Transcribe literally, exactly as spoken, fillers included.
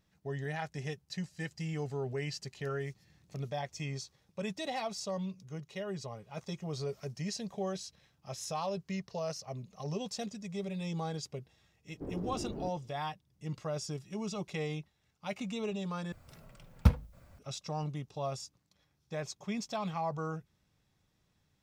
where you have to hit two fifty over a waist to carry from the back tees, but it did have some good carries on it. I think it was a, a decent course, a solid B plus. I'm a little tempted to give it an A minus, but it, it wasn't all that impressive. It was okay. I could give it an A minus, a strong B plus. That's Queenstown Harbor.